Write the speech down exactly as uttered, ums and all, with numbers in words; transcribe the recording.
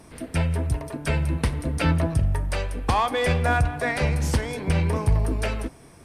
I'm in that thing.